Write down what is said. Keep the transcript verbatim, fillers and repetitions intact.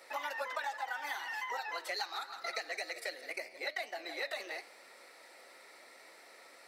మమ్మల్ని కొట్టుబడేస్తారు అన్నయ్య. చెల్లమ్మా లెక్క లెక్క లెక్క చెల్లి లెక్క ఏటైందమ్మ ఏటైంది?